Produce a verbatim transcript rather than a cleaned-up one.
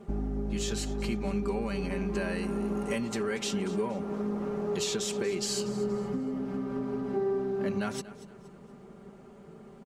You just keep on going, and uh, any direction you go, it's just space and nothing.